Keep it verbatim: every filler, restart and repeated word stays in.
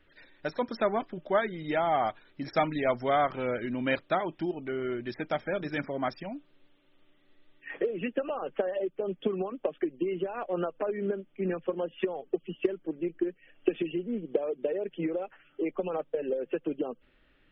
Est-ce qu'on peut savoir pourquoi il y a, il semble y avoir une omerta autour de, de cette affaire, des informations? Et justement, ça étonne tout le monde parce que déjà, on n'a pas eu même une information officielle pour dire que c'est ce jeudi, d'ailleurs, qu'il y aura, et comment on appelle, cette audience.